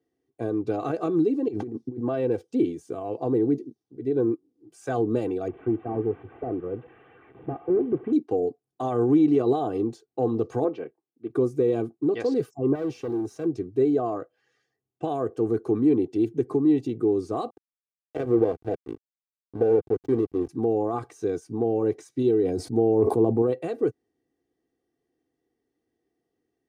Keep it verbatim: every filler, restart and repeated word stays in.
and uh, I, I'm leaving it with, with my N F Ts. So, I mean, we we didn't sell many, like three thousand six hundred, but all the people are really aligned on the project because they have not yes. only financial incentive, they are part of a community. If the community goes up, everyone happy. More opportunities, more access, more experience, more collaborate, everything.